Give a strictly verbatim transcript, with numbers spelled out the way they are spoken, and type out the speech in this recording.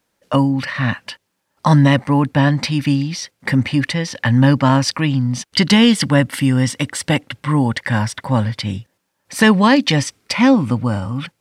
old hat. On their broadband T Vs, computers and mobile screens, today's web viewers expect broadcast quality. So why just tell the world